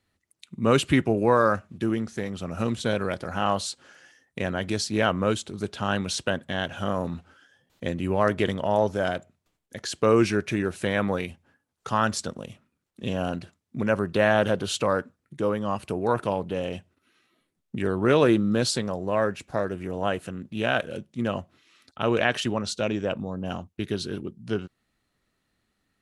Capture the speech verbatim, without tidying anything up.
most people were doing things on a homestead or at their house. And I guess, yeah, most of the time was spent at home, and you are getting all that exposure to your family constantly. And whenever dad had to start going off to work all day, you're really missing a large part of your life. And yeah, you know, I would actually want to study that more now, because it, the